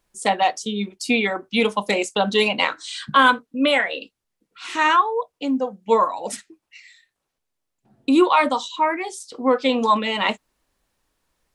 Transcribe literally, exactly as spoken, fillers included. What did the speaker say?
said that to you, to your beautiful face, but I'm doing it now. Um, Mary, how in the world, you are the hardest working woman I